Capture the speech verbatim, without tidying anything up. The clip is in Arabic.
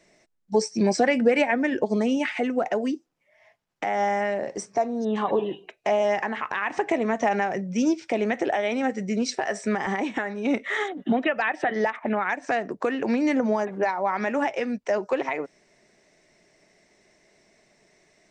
بصي مسار اجباري عامل اغنيه حلوه قوي. آه استني هقولك، آه انا ح- عارفه كلماتها. انا اديني في كلمات الاغاني، ما تدينيش في اسمائها يعني. ممكن ابقى عارفه اللحن وعارفه كل ومين اللي موزع وعملوها امتى وكل حاجه.